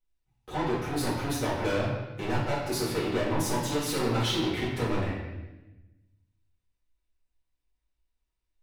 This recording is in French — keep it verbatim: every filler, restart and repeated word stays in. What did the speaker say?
prend de plus en plus d'ampleur, et l'impact se fait également sentir sur le marché des crypto-monnaies.